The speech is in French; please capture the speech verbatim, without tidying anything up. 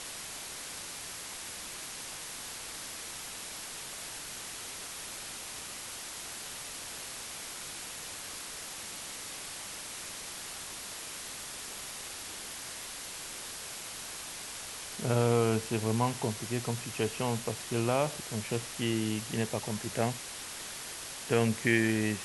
Euh, c'est vraiment compliqué comme situation parce que là, c'est un chef qui, qui n'est pas compétent. Donc, euh,